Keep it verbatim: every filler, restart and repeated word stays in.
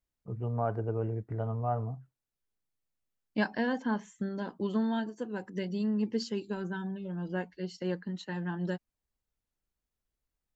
Uzun vadede böyle bir planın var mı? Ya evet aslında uzun vadede bak dediğin gibi şey gözlemliyorum özellikle işte yakın çevremde